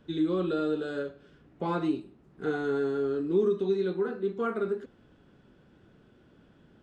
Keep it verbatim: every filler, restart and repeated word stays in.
இல்லையோ இல்லை அதில் பாதி நூறு தொகுதியில் கூட நிப்பாட்டுறதுக்கு